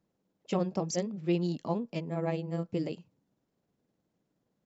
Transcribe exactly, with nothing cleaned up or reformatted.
John Thomson, Remy Ong, and Naraina Pillai.